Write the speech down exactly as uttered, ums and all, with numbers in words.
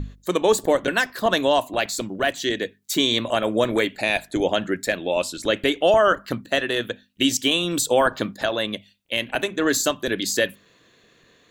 for the most part, they're not coming off like some wretched team on a one-way path to one hundred ten losses. Like, they are competitive. These games are compelling. And I think there is something to be said